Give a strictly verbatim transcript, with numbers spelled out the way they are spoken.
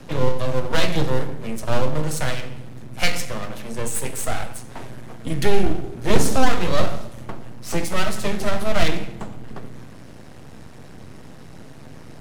of a regular, means all of them are the same, hexagon, which means there's six sides. You do this formula, six minus two times one hundred eighty,